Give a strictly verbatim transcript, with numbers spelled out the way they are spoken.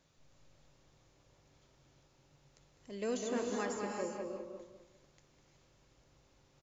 леша масикл